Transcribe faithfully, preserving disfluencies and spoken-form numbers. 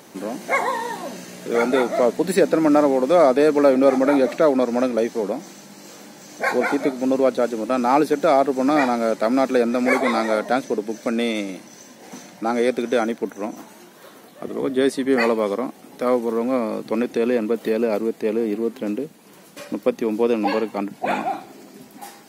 இது வந்து இப்போ புதுசு எத்தனை மணி நேரம் ஓடுதோ அதே போல் இன்னொரு மடங்கு எக்ஸ்ட்ரா இன்னொரு மடங்கு லைஃப் ஓடும். ஒரு டீத்துக்கு முந்நூறுரூவா சார்ஜ் பண்ணுறோம். நாலு செட்டு ஆர்டர் பண்ணால் நாங்கள் தமிழ்நாட்டில் எந்த மூலைக்கும் நாங்கள் டிரான்ஸ்போர்ட் புக் பண்ணி நாங்கள் ஏற்றுக்கிட்டு அனுப்பிவிட்றோம். அது போக ஜேசிபியும் வேலை பார்க்குறோம். தேவைப்படுறவங்க தொண்ணூற்றேழு எண்பத்தி ஏழு அறுபத்தேழு இருபத்தி ரெண்டு முப்பத்தி ஒம்பது நம்பருக்கு கான்டாக்ட் பண்ணுவோம்.